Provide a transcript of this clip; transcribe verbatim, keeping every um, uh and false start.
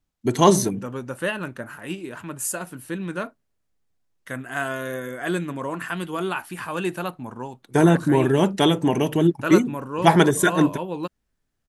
بتهزم. ده ده فعلا كان حقيقي. احمد السقا في الفيلم ده كان آه قال ان مروان حامد ولع فيه حوالي ثلاث مرات، انت ثلاث متخيل؟ مرات ثلاث مرات ولع ثلاث فيه. مرات، فاحمد السقا اه انت اه والله.